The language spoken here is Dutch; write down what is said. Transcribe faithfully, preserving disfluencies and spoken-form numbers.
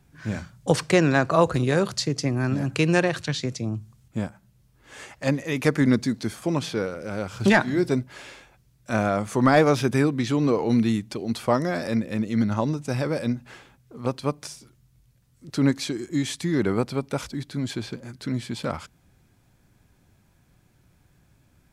Ja. Of kennelijk ook een jeugdzitting, een, ja. een kinderrechterzitting. Ja. En ik heb u natuurlijk de vonnissen uh, gestuurd. Ja. En uh, voor mij was het heel bijzonder om die te ontvangen en, en in mijn handen te hebben. En wat, wat toen ik ze u stuurde, wat, wat dacht u toen, ze, toen u ze zag?